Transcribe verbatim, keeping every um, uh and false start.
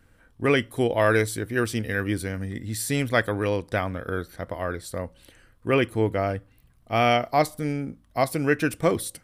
Really cool artist. If you've ever seen interviews of him, he, he seems like a real down-to-earth type of artist. So really cool guy. Uh, Austin Austin Richards Post.